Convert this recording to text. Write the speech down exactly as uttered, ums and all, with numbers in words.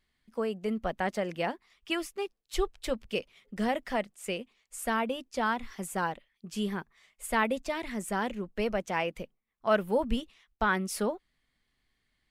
को एक दिन पता चल गया कि उसने छुप छुप के घर खर्च से साढ़े चार हजार जी हाँ साढ़े चार हजार रुपए बचाए थे, और वो भी पाँच सौ